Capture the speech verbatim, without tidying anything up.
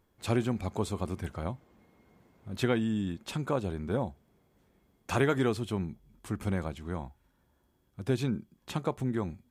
자리 좀 바꿔서 가도 될까요? 제가 이 창가 자리인데요. 다리가 길어서 좀 불편해가지고요. 대신 창가 풍경